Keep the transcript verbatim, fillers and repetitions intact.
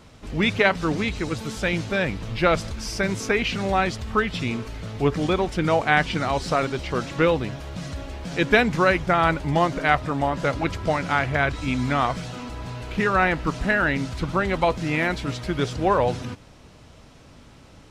Week after week, it was the same thing. Just sensationalized preaching with little to no action outside of the church building. It then dragged on month after month, at which point I had enough. Here I am preparing to bring about the answers to this world,